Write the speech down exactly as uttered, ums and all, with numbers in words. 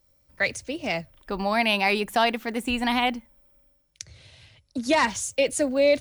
Great to be here. Good morning. Are you excited for the season ahead? Yes, it's a weird